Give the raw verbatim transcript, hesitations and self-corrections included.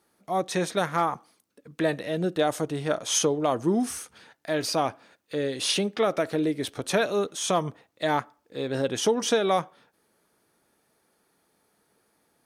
Og Tesla har blandt andet derfor det her solar roof, altså øh, shingler, der kan lægges på taget, som er øh, hvad hedder det, solceller,